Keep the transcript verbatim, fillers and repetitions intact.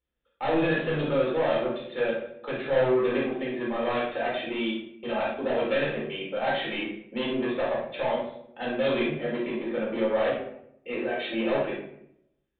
I was in a similar boat as well. I wanted to control the little things in my life to actually, you know, I thought that would benefit me. But actually, leaving this stuff up to chance and knowing everything is going to be all right is actually helping.